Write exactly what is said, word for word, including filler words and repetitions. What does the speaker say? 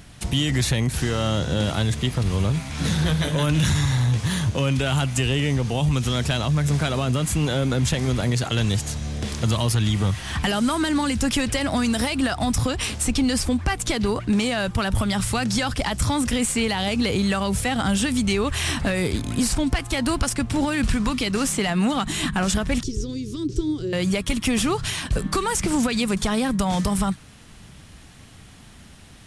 Spiel geschenkt für äh, eine Spielkonsole. und und äh, hat die Regeln gebrochen mit so einer kleinen Aufmerksamkeit. Aber ansonsten ähm, schenken wir uns eigentlich alle nichts. Also außer Liebe. Alors normalement les Tokyo Hotel ont une règle entre eux, c'est qu'ils ne se font pas de cadeaux, mais euh, pour la première fois, Georg a transgressé la règle et il leur a offert un jeu vidéo. Euh, ils se font pas de cadeaux parce que pour eux le plus beau cadeau c'est l'amour. Alors je rappelle qu'ils ont eu vingt ans euh, il y a quelques jours. Euh, comment est-ce que vous voyez votre carrière dans, dans vingt ans ?